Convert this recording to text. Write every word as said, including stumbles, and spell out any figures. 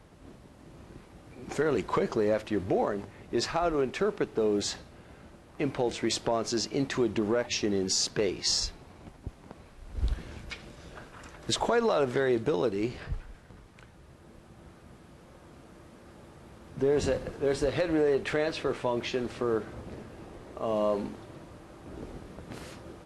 fairly quickly after you're born is how to interpret those impulse responses into a direction in space. There's quite a lot of variability. There's a, there's a head-related transfer function for um,